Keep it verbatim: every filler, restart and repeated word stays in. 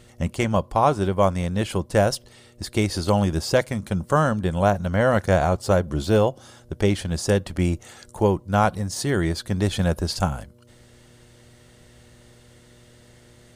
and came up positive on the initial test. His case is only the second confirmed in Latin America outside Brazil. The patient is said to be, quote, not in serious condition at this time.